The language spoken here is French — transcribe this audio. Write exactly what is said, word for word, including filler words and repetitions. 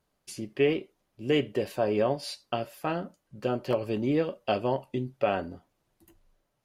Anticiper les défaillances afin d'intervenir avant une panne.